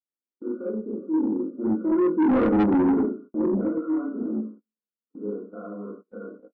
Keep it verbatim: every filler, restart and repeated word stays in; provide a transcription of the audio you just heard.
The